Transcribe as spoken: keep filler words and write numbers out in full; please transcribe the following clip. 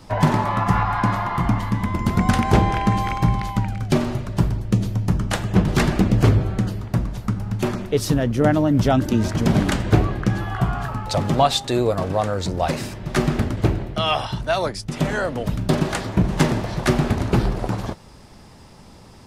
It's an adrenaline junkie's dream. It's a must-do in a runner's life. Ugh, that looks terrible.